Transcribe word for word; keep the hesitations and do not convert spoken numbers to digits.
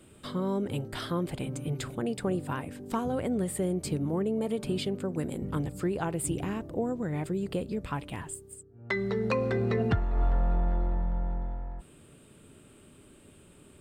calm and confident in twenty twenty-five. Follow and listen to Morning Meditation for Women on the free Odyssey app or wherever you get your podcasts.